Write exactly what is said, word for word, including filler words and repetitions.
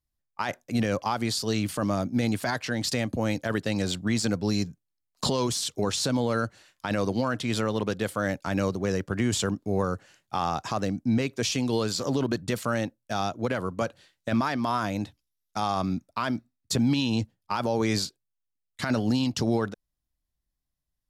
I, you know, obviously from a manufacturing standpoint, everything is reasonably close or similar. I know the warranties are a little bit different. I know the way they produce or, or uh, how they make the shingle is a little bit different, uh, whatever. But in my mind, um, I'm, to me, I've always kind of leaned toward